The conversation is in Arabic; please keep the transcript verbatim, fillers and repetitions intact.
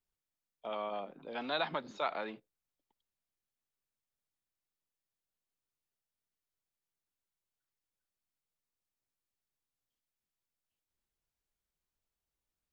اه، غناها لاحمد السقا دي.